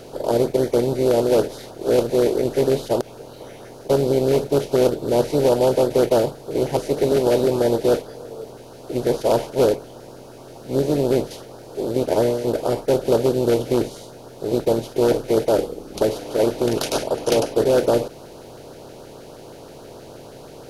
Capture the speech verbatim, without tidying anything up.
Article ten G onwards, where they introduce some. When we need to store massive amount of data, a Haskell volume manager is a software using which we and after plugging those bits, we can store data by striking across the data.